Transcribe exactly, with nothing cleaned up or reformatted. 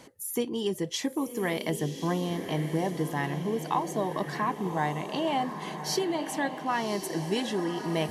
Sydney is a triple threat as a brand and web designer who is also a copywriter, and she makes her clients visually magnificent.